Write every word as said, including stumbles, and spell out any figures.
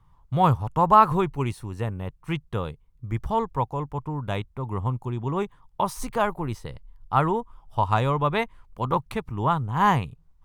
মই হতবাক হৈ পৰিছো যে নেতৃত্বই বিফল প্ৰকল্পটোৰ দায়িত্ব গ্ৰহণ কৰিবলৈ অস্বীকাৰ কৰিছে আৰু সহায়ৰ বাবে পদক্ষেপ লোৱা নাই।